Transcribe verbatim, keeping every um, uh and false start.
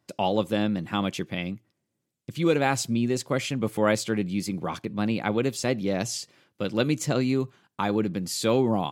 all of them and how much you're paying? If you would have asked me this question before I started using Rocket Money, I would have said yes. But let me tell you, I would have been so wrong.